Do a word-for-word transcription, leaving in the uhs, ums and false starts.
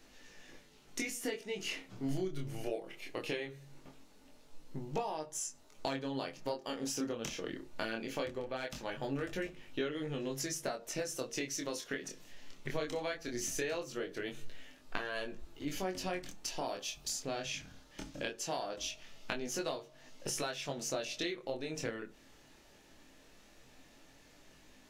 This technique would work, okay? But I don't like it, but I'm still gonna show you. And if I go back to my home directory, you're going to notice that test.txt was created. If I go back to the sales directory, and if I type touch slash uh, touch, and instead of slash home slash Dave, I'll enter